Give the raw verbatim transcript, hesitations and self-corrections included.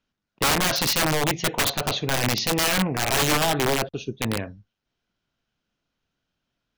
Trena hasi zen mugitzeko askatasunaren izenean, garraioa liberatu zutenean.